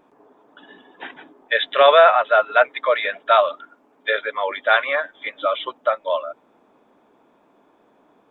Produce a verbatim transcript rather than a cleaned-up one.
Es troba a l'Atlàntic oriental: des de Mauritània fins al sud d'Angola.